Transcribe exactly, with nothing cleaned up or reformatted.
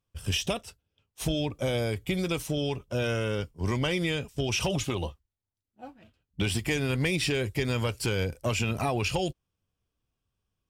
gestart voor uh, kinderen voor uh, Roemenië voor schoolspullen. Okay. Dus de, kennen, de mensen kennen wat, uh, als ze een oude school